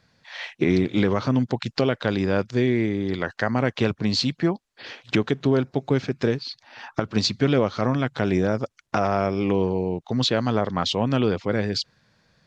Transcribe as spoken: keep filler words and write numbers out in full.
Eh, le bajan un poquito la calidad de la cámara que al principio, yo que tuve el Poco F tres, al principio le bajaron la calidad a lo, ¿cómo se llama? La armazón, a lo de afuera